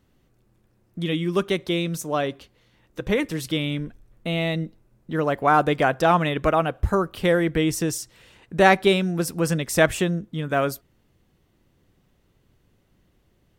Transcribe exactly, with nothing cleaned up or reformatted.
you know, you look at games like the Panthers game and you're like, wow, they got dominated. But on a per carry basis, that game was, was an exception. You know, that was